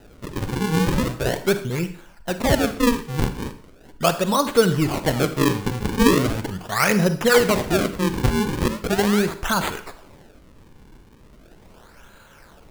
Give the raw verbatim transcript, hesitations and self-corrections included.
with me, I called it, but the monster in whose stomach was confined had carried us to the nearest passage.